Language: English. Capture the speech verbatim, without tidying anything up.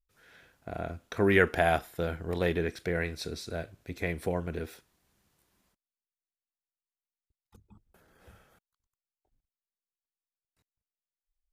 uh, career path uh, related experiences that became formative?